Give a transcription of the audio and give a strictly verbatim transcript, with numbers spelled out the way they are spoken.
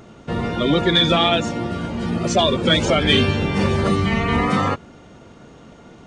The look in his eyes, that's all the thanks I need.